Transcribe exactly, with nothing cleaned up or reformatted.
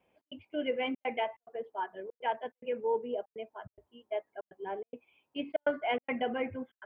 seeks to revenge the death of his father. वो चाहता था कि वो भी अपने फादर की डेथ का बदला ले. He serves as a double to